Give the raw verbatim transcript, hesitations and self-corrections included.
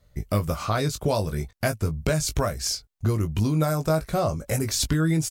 of the highest quality at the best price. Go to Blue Nile dot com and experience